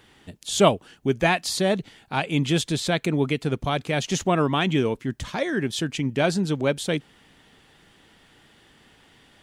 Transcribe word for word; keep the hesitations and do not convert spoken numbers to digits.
So with that said, uh, in just a second, we'll get to the podcast. Just want to remind you, though, if you're tired of searching dozens of websites,